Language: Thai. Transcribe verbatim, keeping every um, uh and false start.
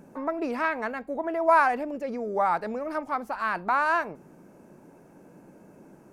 บ้างดีถ้างั้นนะกูก็ไม่ได้ว่าอะไรถ้ามึงจะอยู่อ่ะแต่มึงต้องทำความสะอาดบ้าง